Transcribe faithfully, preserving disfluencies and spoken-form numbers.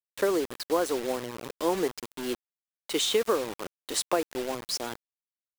Surely this was a warning, an omen to heed, to shiver over, despite the warm sun.